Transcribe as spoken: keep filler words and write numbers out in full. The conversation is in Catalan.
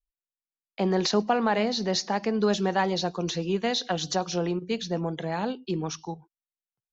En el seu palmarès destaquen dues medalles aconseguides als Jocs Olímpics de Mont-real i Moscou.